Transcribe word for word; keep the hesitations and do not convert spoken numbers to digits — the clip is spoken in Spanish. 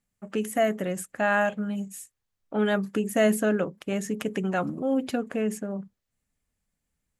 pizza de tres carnes, una pizza de solo queso y que tenga mucho queso.